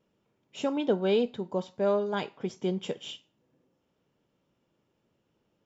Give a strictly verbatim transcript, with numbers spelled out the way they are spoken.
show me the way to Gospel Light Christian Church